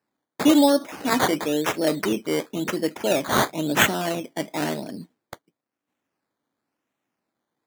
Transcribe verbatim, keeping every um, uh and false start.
Two more passages led deeper into the cliffs on the side of Allen.